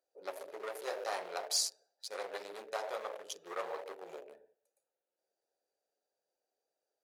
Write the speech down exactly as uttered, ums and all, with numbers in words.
la fotografia timelapse sarebbe diventata una procedura molto comune.